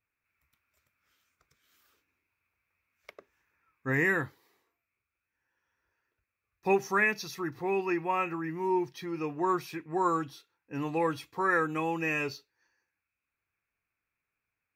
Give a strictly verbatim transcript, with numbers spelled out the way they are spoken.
Right here. Pope Francis reportedly wanted to remove two of the worst words in the Lord's Prayer, known as